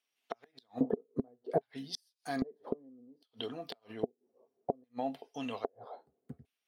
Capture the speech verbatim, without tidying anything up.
Par exemple, Mike Harris, un ex-premier ministre de l'Ontario, en est membre honoraire.